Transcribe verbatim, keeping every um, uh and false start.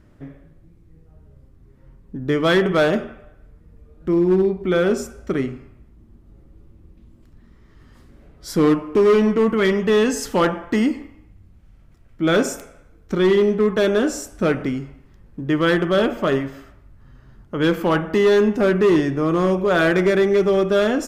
Divide by two plus three. So two into twenty is forty plus three into ten is thirty divide by five. अब ये forty and thirty दोनों को add करेंगे तो होता है